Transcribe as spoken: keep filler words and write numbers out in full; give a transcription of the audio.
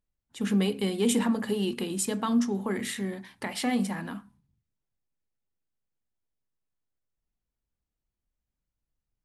就是没呃，也许他们可以给一些帮助，或者是改善一下呢？